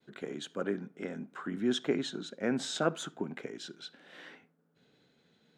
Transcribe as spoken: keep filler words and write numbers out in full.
case, but in, in previous cases and subsequent cases,